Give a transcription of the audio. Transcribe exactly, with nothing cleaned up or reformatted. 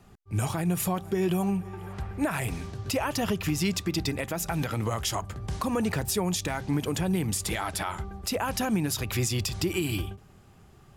Noch eine Fortbildung? Nein, Theaterrequisit bietet den etwas anderen Workshop. Kommunikation stärken mit Unternehmenstheater. theater Bindestrich requisit Punkt de